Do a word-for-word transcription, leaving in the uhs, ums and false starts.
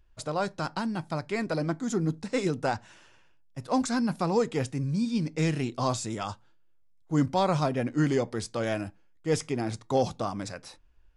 sitä laittaa N F L-kentälle. Mä kysyn nyt teiltä, että onko N F L oikeasti niin eri asia kuin parhaiden yliopistojen keskinäiset kohtaamiset?